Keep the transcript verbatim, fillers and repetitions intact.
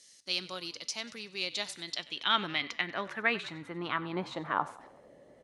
They embodied a temporary readjustment of the armament and alterations in the ammunition house.